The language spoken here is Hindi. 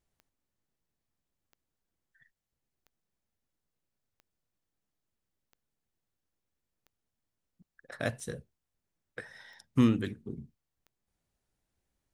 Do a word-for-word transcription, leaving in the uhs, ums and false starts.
अच्छा। हम्म, बिल्कुल।